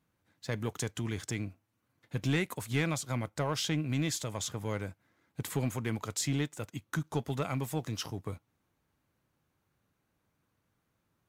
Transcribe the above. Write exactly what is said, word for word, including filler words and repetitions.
zei Blok ter toelichting. Het leek of Jernas Ramatar Singh minister was geworden, het Forum voor Democratie-lid dat I Q koppelde aan bevolkingsgroepen.